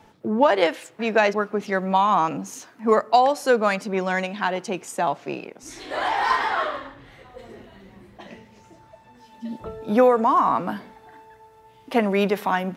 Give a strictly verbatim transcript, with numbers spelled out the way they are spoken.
What if you guys work with your moms who are also going to be learning how to take selfies? Your mom can redefine